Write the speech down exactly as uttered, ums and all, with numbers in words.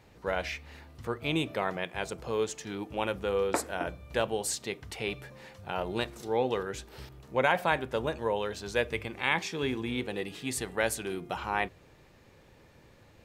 brush for any garment, as opposed to one of those uh, double stick tape uh, lint rollers. What I find with the lint rollers is that they can actually leave an adhesive residue behind.